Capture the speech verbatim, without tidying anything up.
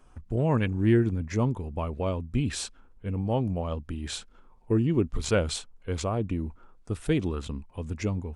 born and reared in the jungle by wild beasts and among wild beasts, or you would possess, as I do, the fatalism of the jungle.